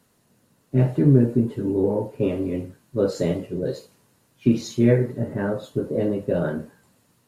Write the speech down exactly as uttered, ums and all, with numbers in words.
After moving to Laurel Canyon, Los Angeles, she shared a house with Anna Gunn.